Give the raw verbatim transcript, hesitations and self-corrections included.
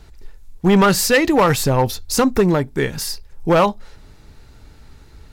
We must say to ourselves something like this: well,